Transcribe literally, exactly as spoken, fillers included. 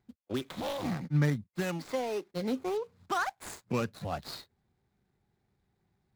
We can't make them say anything. But? But what?